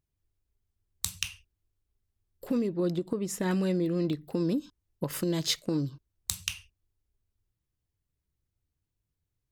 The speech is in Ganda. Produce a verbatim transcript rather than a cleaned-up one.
kumi bw'ogikubisaamu emirundi kkumi ofuna kikumi.